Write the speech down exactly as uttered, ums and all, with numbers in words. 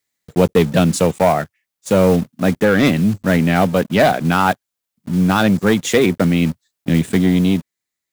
what they've done so far. So like they're in right now, but yeah, not not in great shape. I mean, you know, you figure you need